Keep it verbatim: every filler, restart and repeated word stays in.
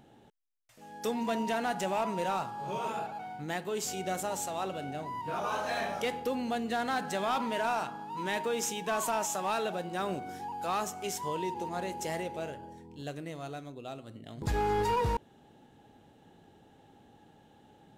तुम बन जाना जवाब मेरा, मैं कोई सीधा सा सवाल बन जाऊं। कि तुम बन जाना जवाब मेरा, मैं कोई सीधा सा सवाल बन जाऊं। काश इस होली तुम्हारे चेहरे पर लगने वाला मैं गुलाल बन जाऊं।